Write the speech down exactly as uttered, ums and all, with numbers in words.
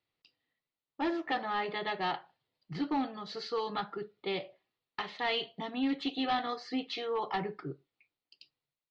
わずかの間だが、ズボンの裾をまくって、浅い波打ち際の水中を歩く。